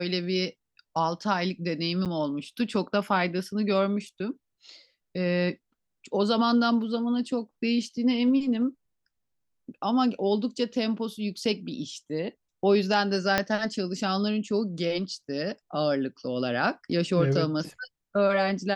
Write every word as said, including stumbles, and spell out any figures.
Öyle bir altı aylık deneyimim olmuştu. Çok da faydasını görmüştüm. Ee, O zamandan bu zamana çok değiştiğine eminim. Ama oldukça temposu yüksek bir işti. O yüzden de zaten çalışanların çoğu gençti ağırlıklı olarak. Yaş ortalaması Evet. öğrenciler